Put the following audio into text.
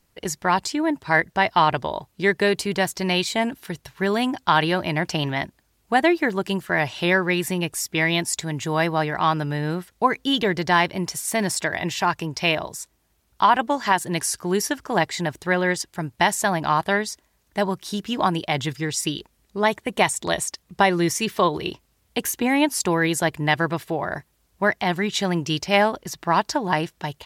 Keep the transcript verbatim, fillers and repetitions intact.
is brought to you in part by Audible, your go-to destination for thrilling audio entertainment. Whether you're looking for a hair-raising experience to enjoy while you're on the move or eager to dive into sinister and shocking tales, Audible has an exclusive collection of thrillers from best-selling authors that will keep you on the edge of your seat, like The Guest List by Lucy Foley. Experience stories like never before, where every chilling detail is brought to life by